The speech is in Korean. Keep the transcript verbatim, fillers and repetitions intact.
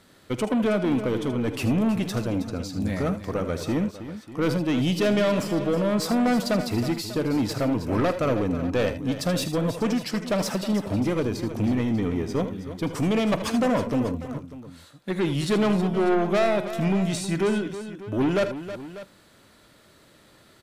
조금 전에도 그러니까 여쭤본데 김문기 차장 있지 않습니까? 네. 돌아가신. 그래서 이제 이재명 후보는 성남시장 재직 시절에는 이 사람을 몰랐다라고 했는데 이천십오 년 호주 출장 사진이 공개가 됐어요. 국민의힘에 의해서. 지금 국민의힘의 판단은 어떤 겁니까? 그러니까 이재명 후보가 김문기 씨를 몰랐